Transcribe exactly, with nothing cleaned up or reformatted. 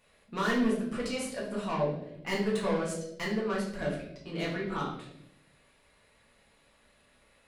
Mine was the prettiest of the whole, and the tallest, and the most perfect in every part.